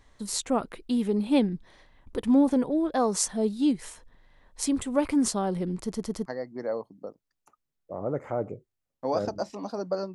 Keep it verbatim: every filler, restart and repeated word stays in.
struck even him, but more than all else her youth seemed to reconcile him to حاجة كبيرة أوي، خد بالك. هقول لك حاجة هو أخد أصلا أخد البالون